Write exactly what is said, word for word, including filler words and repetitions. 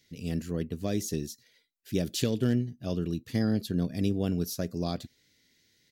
Android devices. If you have children, elderly parents, or know anyone with psychological